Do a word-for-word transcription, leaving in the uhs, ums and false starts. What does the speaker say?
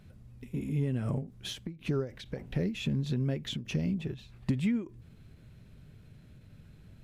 you know, speak your expectations and make some changes. Did you